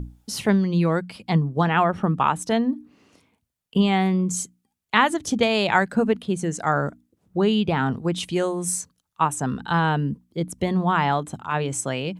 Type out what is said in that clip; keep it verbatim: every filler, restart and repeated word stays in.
from New York and one hour from Boston. And as of today, our COVID cases are way down, which feels awesome. Um, it's been wild, obviously.